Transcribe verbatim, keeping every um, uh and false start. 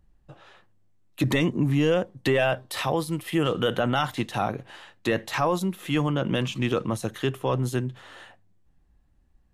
gedenken wir der eintausendvierhundert oder danach die Tage, der eintausendvierhundert Menschen, die dort massakriert worden sind.